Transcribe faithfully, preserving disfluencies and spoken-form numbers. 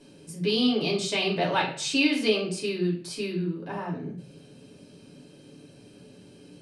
being in shame, but like choosing to to um